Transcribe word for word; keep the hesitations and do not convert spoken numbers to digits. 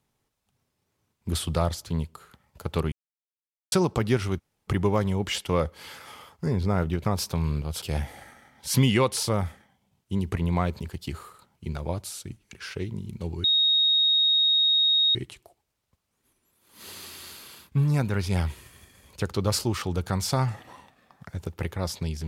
государственник, который цело поддерживает пребывание общества, ну, не знаю, в девятнадцатом-двадцатом, смеется и не принимает никаких инноваций, решений, новую этику. Нет, друзья, те, кто дослушал до конца этот прекрасный,